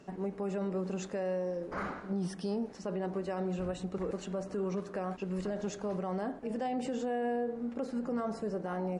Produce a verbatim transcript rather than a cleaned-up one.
Mój poziom był troszkę niski, co Sabina powiedziała mi, że właśnie potrzeba z tyłu rzutka, żeby wyciągnąć troszkę obronę. I wydaje mi się, że po prostu wykonałam swoje zadanie.